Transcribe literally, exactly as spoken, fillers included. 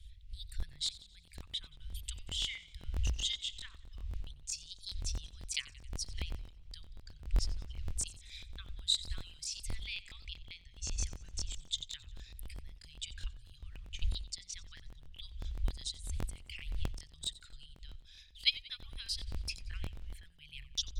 你可能是因为你考上了中式的厨师执照、丙级、乙级或甲之类的，都我可能不是那么了解。那或是当有西餐类、糕点类的一些相关技术执照，你可能可以去考了以后，然后去应征相关的工作，或者是自己在开业，这都是可以的。所以呢，烹调师目前当然也会分为两种。